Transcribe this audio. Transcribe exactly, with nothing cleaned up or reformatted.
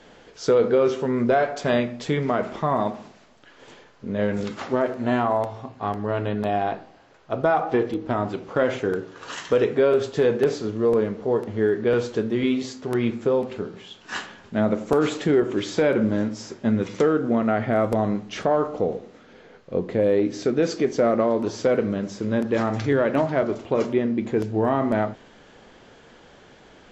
So it goes from that tank to my pump, and then right now I'm running at about fifty pounds of pressure, but it goes to, this is really important here, it goes to these three filters. Now the first two are for sediments, and the third one I have on charcoal. Okay, so this gets out all the sediments, and then down here I don't have it plugged in because where I'm at,